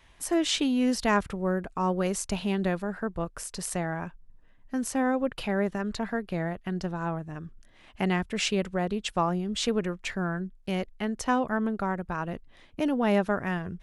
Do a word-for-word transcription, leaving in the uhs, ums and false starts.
So she used afterward always to hand over her books to Sarah, and Sarah would carry them to her garret and devour them. And after she had read each volume, she would return it and tell Ermengarde about it in a way of her own.